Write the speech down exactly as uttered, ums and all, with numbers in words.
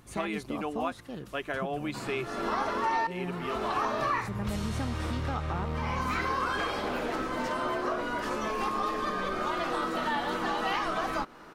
tell you, you know what? Like I always say, it's a day to be alive. Så når man ligesom kigger op,